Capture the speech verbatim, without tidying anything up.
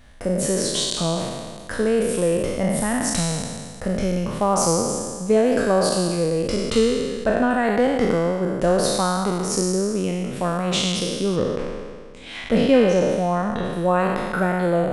consists of clay slate and sandstone, containing fossils very closely related to, but not identical with those found in the Silurian formations of Europe. The hills are formed of white granular